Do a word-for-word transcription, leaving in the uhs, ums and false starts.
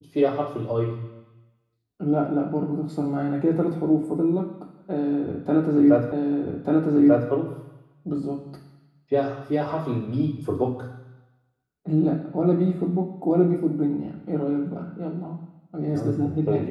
فيها حرف الآي؟ لا لا، برضه تخسر معايا. انا كده ثلاث حروف، فاضل لك آه... ثلاثة زيهم، تلات آه... ثلاثة تلات زيهم. حروف. بالظبط. فيها فيها حرف البي في البوك؟ لا، ولا بي فوت بوك ولا بي فوت بن، يعني ايه رأيك بقى؟ يلا، خلينا نستسهلها